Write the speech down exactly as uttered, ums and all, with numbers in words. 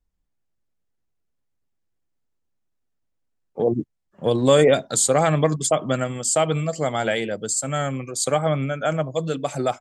وال- والله الصراحه انا برضو صعب، انا مش صعب ان أنا اطلع مع العيله، بس انا من الصراحه ان انا بفضل البحر الاحمر.